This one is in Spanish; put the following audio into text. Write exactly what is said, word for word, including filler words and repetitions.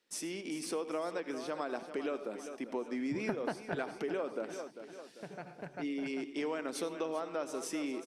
Sí, hizo otra banda que se llama Las Pelotas, tipo Divididos, Las Pelotas. Y, y bueno, son dos bandas así